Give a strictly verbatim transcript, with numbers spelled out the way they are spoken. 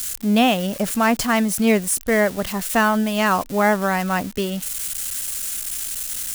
Nay, if my time is near, the Spirit would have found me out wherever I might be.